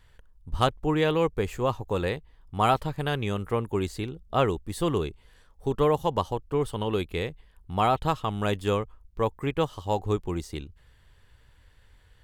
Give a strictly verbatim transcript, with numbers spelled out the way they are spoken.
ভাট পৰিয়ালৰ পেশ্বৱাসকলে মাৰাঠা সেনা নিয়ন্ত্ৰণ কৰিছিল আৰু পিছলৈ সোতৰশ বাসত্তৰ চনলৈকে মাৰাঠা সাম্ৰাজ্যৰ প্ৰকৃত শাসক হৈ পৰিছিল।